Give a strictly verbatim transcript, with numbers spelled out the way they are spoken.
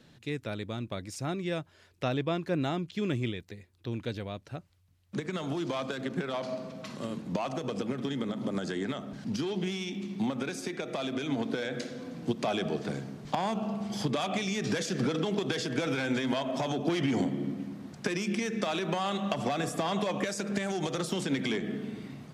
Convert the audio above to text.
कि तालिबान पाकिस्तान या तालिबान का नाम क्यों नहीं लेते, तो उनका जवाब था, लेकिन अब वही बात है कि फिर आप बात का बतंगड़ तो नहीं बनना, बनना चाहिए ना। जो भी मदरसे का तालिब इल्म होता है वो तालिब होता है। आप खुदा के लिए दहशतगर्दों को दहशतगर्द रहने दें, वहाँ वो कोई भी हो। तरीके तालिबान अफगानिस्तान तो आप कह सकते हैं वो मदरसों से निकले,